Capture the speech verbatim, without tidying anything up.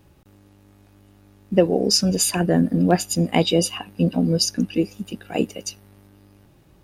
The walls on the southern and western edges have been almost completely degraded.